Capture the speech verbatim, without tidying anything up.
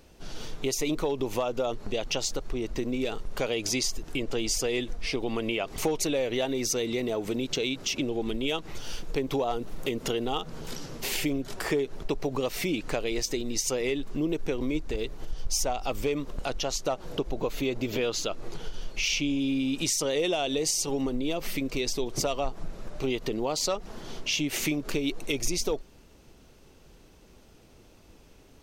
Este încă o dovadă de această prietenie care există între Israel și România. Forțele aeriene israeliene au venit aici, în România, pentru a antrena, fiindcă topografia care este în Israel nu ne permite să avem această topografie diversă. Și Israel a ales România fiindcă este o țară prietenoasă și fiindcă există o